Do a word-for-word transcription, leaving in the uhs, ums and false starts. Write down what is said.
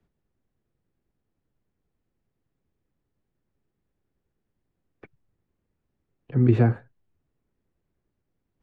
En visaje.